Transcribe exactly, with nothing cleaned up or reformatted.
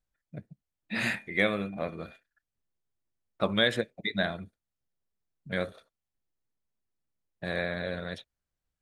جامد الحوار ده. طب ماشي، خلينا يا عم. يلا. آه ماشي.